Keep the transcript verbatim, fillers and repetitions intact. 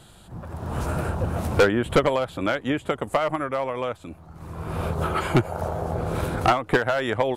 There, you just took a lesson. There, you just took a five hundred dollar lesson. I don't care how you hold